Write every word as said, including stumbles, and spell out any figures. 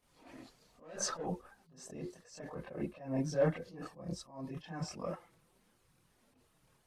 Let's hope the State Secretary can exert influence on the Chancellor.